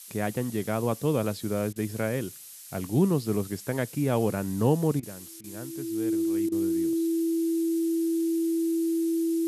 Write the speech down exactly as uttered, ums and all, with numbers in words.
que hayan llegado a todas las ciudades de Israel. Algunos de los que están aquí ahora no morirán sin antes ver el reino de Dios.